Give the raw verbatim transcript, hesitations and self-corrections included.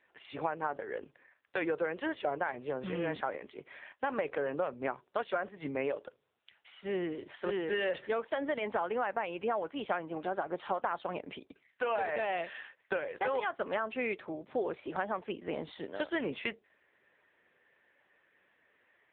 喜欢他的人。对，有的人就是喜欢大眼睛，有的人喜欢小眼睛，嗯、那每个人都很妙，都喜欢自己没有的。是是是，有甚至连找另外一半一定要我自己小眼睛，我就要找一个超大双眼皮。对对对。对，但是要怎么样去突破喜欢上自己这件事呢？就是你去。